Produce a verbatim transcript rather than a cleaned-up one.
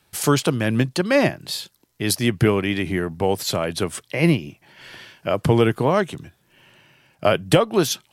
First Amendment demands is the ability to hear both sides of any uh, political argument. Uh, Douglas